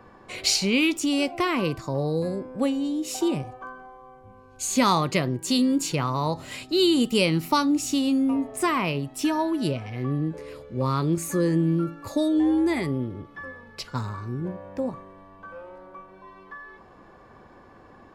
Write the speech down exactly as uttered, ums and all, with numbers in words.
石阶盖头微现，校正金桥，一点芳心在娇眼，王孙空嫩长断。